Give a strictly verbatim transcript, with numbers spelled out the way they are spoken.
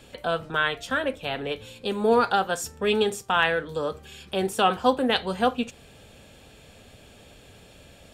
of my china cabinet in more of a spring inspired look. And so I'm hoping that will help you